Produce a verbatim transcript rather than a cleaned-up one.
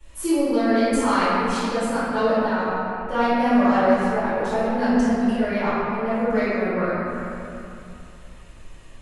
She will learn in time, if she does not know it now, that I never utter a threat which I do not intend to carry out, and never break my word.